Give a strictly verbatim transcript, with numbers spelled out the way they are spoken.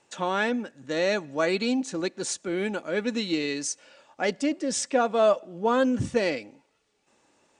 time there waiting to lick the spoon over the years, I did discover one thing.